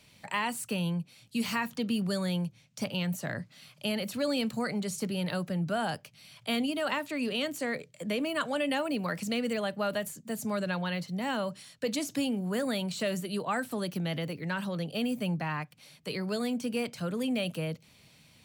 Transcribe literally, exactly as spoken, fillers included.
asking, you have to be willing to answer. And it's really important just to be an open book. And, you know, after you answer, they may not want to know anymore because maybe they're like, well, that's that's more than I wanted to know. But just being willing shows that you are fully committed, that you're not holding anything back, that you're willing to get totally naked.